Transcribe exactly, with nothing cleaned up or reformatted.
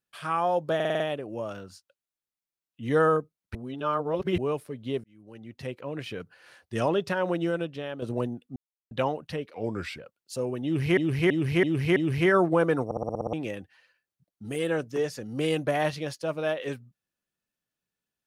how bad it was, you're we not really will forgive you when you take ownership. The only time when you're in a jam is when don't take ownership. So when you hear you hear you hear you hear you hear women and men are this and men bashing and stuff like that, is